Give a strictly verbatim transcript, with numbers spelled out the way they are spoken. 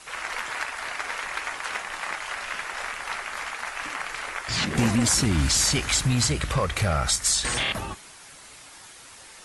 B B C Six Music Podcasts.